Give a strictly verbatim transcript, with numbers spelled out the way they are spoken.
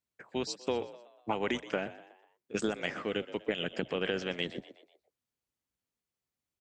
Justo ahorita es la mejor época en la que podrías venir.